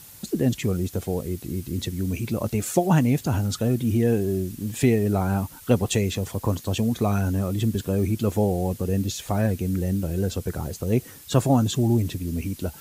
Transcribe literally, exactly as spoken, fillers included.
dansk journalist, der får et, et interview med Hitler, og det får han efter, han har skrevet de her øh, ferielejre-reportager fra koncentrationslejrene, og ligesom beskrevet Hitler foråret, hvordan det fejrer igennem landet, og alle er så begejstrede, ikke? Så får han et solo-interview med Hitler,